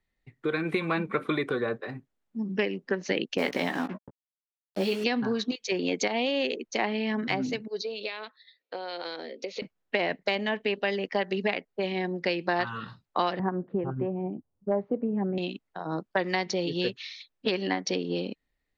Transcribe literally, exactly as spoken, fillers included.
तुरंत ही मन प्रफुल्लित हो जाता है। बिल्कुल सही कह रहे हैं आप। हीलियम हाँ। बूझनी चाहिए, चाहे चाहे हम ऐसे हुँ। बूझें या अ, जैसे पे पेन और पेपर लेकर भी बैठते हैं हम कई बार हाँ। और हम खेलते हम हैं, वैसे भी हमें अ, करना चाहिए, खेलना चाहिए।